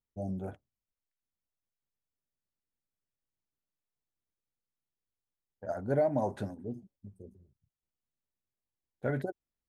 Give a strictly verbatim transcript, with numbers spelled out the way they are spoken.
Ben de. Ya gram altın olur. Tabii tabii.